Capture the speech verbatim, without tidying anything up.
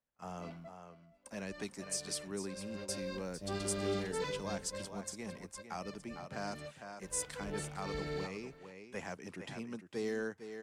Um, um, and I think it's just really neat to uh, to just go there and chillax, because once again, it's out of the beaten path. It's kind of out of the way. They have entertainment there.